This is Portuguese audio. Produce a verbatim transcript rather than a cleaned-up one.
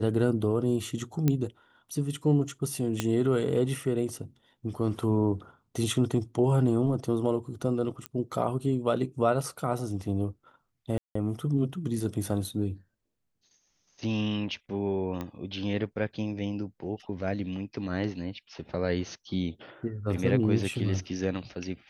era grandona e enchia de comida. Você vê de como, tipo assim, o dinheiro é, é a diferença. Enquanto tem gente que não tem porra nenhuma, tem uns malucos que tá andando com, tipo, um carro que vale várias casas, entendeu? É muito, muito brisa pensar nisso daí. Sim, tipo, o dinheiro pra quem vem do pouco vale muito mais, né? Tipo, você falar isso que a primeira coisa Exatamente, que eles mano. quiseram fazer